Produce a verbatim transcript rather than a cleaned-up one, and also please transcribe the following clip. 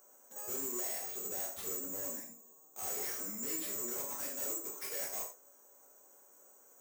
Billy left at about two in the morning. I immediately got my notebook out.